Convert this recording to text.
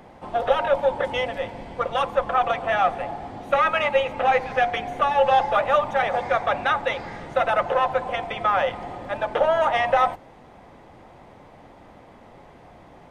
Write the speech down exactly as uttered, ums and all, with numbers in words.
A wonderful community with lots of public housing. So many of these places have been sold off by L J Hooker for nothing so that a profit can be made. And the poor end up